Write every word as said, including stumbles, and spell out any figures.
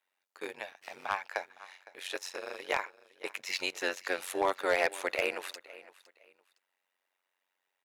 kunnen en maken. Dus dat, uh, ja, ik, het is niet dat ik een voorkeur heb voor het een of het een.